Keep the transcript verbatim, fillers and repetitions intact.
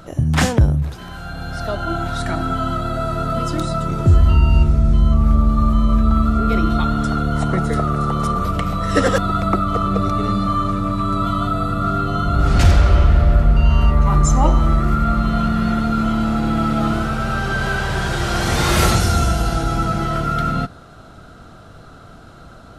Scalpel? Scalpel. Tweezers? I'm getting hot. Spritzer. Cotton swab?